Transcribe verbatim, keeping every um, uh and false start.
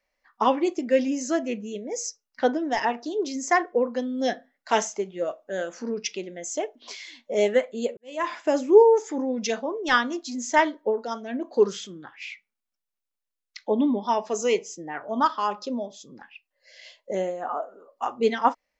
Avreti galiza dediğimiz kadın ve erkeğin cinsel organını kastediyor e, furuç kelimesi. E, ve yahfazû furucahum, yani cinsel organlarını korusunlar. Onu muhafaza etsinler, ona hakim olsunlar. E, beni affedin,